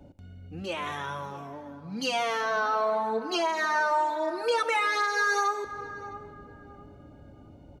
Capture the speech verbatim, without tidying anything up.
喵喵喵喵喵。